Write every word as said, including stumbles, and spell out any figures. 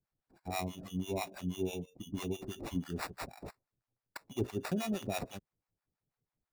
um, and you are, and you will be able to achieve your success. With return on investment,